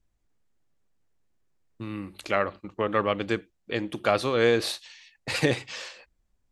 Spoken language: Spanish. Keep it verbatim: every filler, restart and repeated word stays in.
Mm, claro, pues normalmente en tu caso es